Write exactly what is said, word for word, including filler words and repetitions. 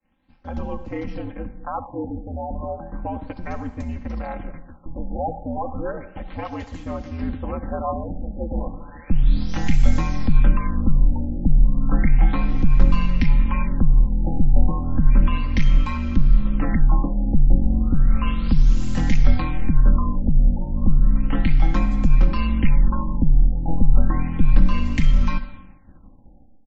And the location is absolutely phenomenal, close to everything you can imagine. Well, well, great. I can't wait to show it to you, so let's head on in and take a look.